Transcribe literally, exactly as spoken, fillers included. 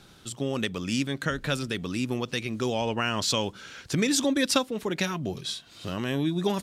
going. They believe in Kirk Cousins. They believe in what they can go all around. So, to me, this is going to be a tough one for the Cowboys. So, I mean, we're we going to have